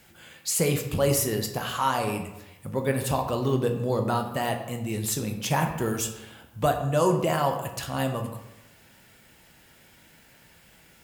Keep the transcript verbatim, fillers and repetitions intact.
safe places to hide. And we're going to talk a little bit more about that in the ensuing chapters. But no doubt a time of